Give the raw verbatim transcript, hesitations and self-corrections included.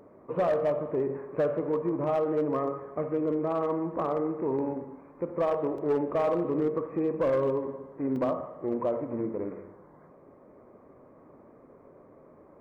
सा सुते सहस्रकोटि उदाहरणेन अश्वगंधाम पांतु तत्रादो ओंकार ध्वनि प्रक्षेप। तीन बार ओंकार की ध्वनि करेंगे।